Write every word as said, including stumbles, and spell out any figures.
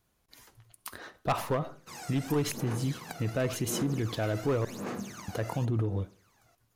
Parfois, l'hypoesthésie n'est pas accessible car la peau est recouverte d'un tacon douloureux.